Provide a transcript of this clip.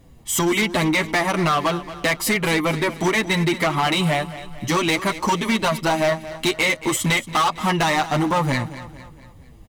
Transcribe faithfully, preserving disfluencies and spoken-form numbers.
ਸੂਲੀ ਟੰਗੇ ਪਹਿਰ novel taxi driver ਦੇ ਪੂਰੇ ਦਿਨ ਦੀ ਕਹਾਣੀ ਹੈ, ਜੋ ਲੇਖਕ ਖੁਦ ਵੀ ਦੱਸਦਾ ਹੈ ਕਿ ਇਹ ਉਸਨੇ ਆਪ ਹੰਢਾਇਆ ਅਨੁਭਵ ਹੈ।